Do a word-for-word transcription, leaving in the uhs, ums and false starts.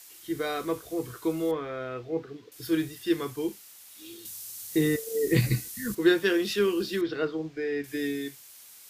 qui va m'apprendre comment euh, rendre, solidifier ma peau. Et on vient faire une chirurgie où je rajoute des, des,